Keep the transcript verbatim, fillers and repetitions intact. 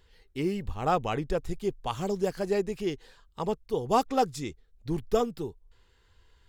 এই ভাড়া বাড়িটা থেকে পাহাড়ও দেখা যায় দেখে আমার তো অবাক লাগছে! দুর্দান্ত!